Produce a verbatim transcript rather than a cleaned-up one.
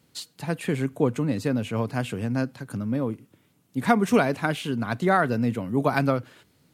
他确实过终点线的时候，他首先他他可能没有，你看不出来他是拿第二的那种。如果按照